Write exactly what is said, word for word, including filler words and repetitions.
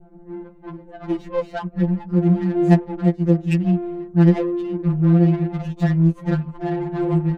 Załączyło się pewnego dnia zapukać do drzwi maleńkiej, powolnej wypożyczalni strojów kalendorowych.